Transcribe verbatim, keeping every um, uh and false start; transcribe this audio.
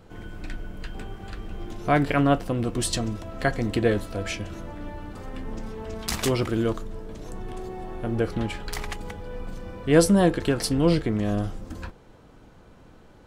А гранаты там, допустим, как они кидаются вообще? Тоже прилег отдохнуть. Я знаю, как кидаться ножиками, а...